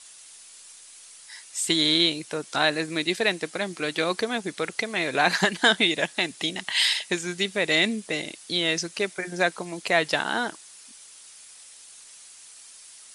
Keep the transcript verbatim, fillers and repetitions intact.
Sí, total, es muy diferente. Por ejemplo, yo que me fui porque me dio la gana de ir a Argentina, eso es diferente. Y eso que, pues, o sea, como que allá